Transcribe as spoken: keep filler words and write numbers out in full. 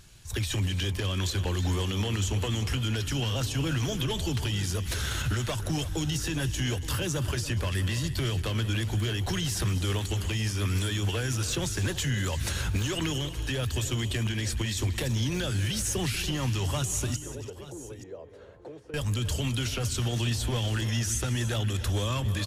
restrictions budgétaires annoncées par le gouvernement ne sont pas non plus de nature à rassurer le monde de l'entreprise. Le parcours Odyssée Nature, très apprécié par les visiteurs, permet de découvrir les coulisses de l'entreprise Neuilly-au-Brez Sciences et Nature. Niort-le-Rond, théâtre ce week-end d'une exposition canine, huit cents chiens de race. Concert de trompe de chasse ce vendredi soir en l'église Saint-Médard de Thouars.